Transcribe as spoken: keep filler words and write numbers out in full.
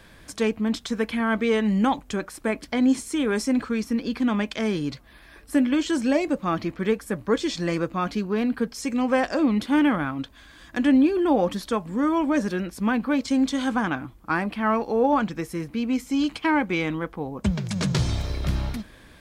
Statement to the Caribbean not to expect any serious increase in economic aid. Saint Lucia's Labour Party predicts the British Labour Party win could signal their own turnaround, and a new law to stop rural residents migrating to Havana. I'm Carol Orr, and this is B B C Caribbean Report.